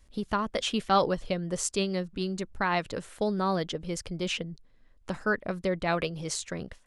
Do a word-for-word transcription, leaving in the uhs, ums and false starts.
He thought that she felt with him the sting of being deprived of full knowledge of his condition, the hurt of their doubting his strength.